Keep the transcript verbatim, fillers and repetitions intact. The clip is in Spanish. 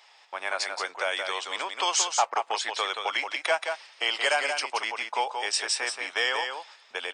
Mañana cincuenta y dos minutos, a propósito de política, el gran hecho político es ese video del